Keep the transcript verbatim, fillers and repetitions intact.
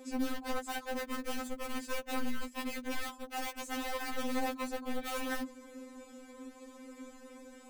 Señor, por favor, de porque no supervise por el ministerio de trabajo para que salga la vida de la cosa como